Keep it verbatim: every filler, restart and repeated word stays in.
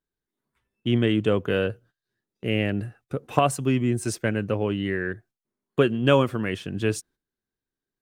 Ime Udoka, and p- possibly being suspended the whole year, but no information. Just